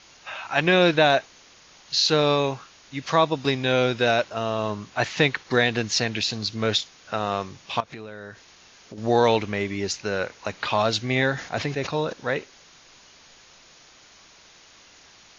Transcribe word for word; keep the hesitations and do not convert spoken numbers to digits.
I know that, so you probably know that um, I think Brandon Sanderson's most um, popular world maybe is the, like, Cosmere, I think they call it, right?